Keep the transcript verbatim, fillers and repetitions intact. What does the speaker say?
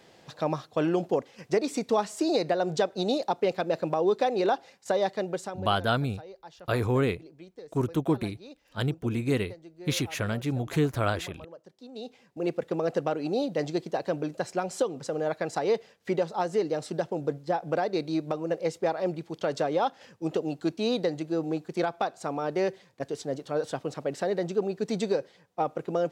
Mahkamah Kuala Lumpur. Jadi situasinya dalam jam ini, apa yang kami akan bawakan ialah saya akan bersama बादामी, ऐहोळे, कुर्तुकोटी आणि पुलिगेरे ही शिक्षणाची मुखेल थळां आशिल्ली. Mengenai perkembangan terbaru ini dan juga kita akan berlintas langsung bersama rakan saya Firdaus Azil yang sudah pun berada di bangunan S P R M di Putrajaya untuk mengikuti dan juga mengikuti rapat sama ada Datuk Seri Najib Razak sudah pun sampai di sana dan juga mengikuti juga uh, perkembangan